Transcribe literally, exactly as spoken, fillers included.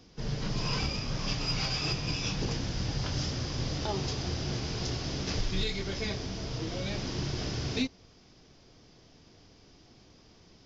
Oh. D J, get back in. We're going in.